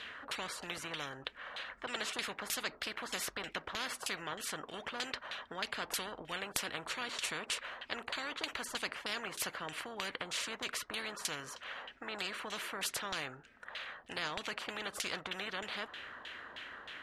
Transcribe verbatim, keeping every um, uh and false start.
across New Zealand. The Ministry for Pacific Peoples has spent the past two months in Auckland, Waikato, Wellington and Christchurch encouraging Pacific families to come forward and share their experiences, many for the first time. Now, the community in Dunedin have